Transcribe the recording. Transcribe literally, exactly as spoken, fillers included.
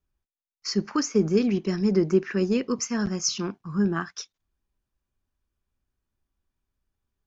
Ce procédé lui permet de déployer observations, remarques.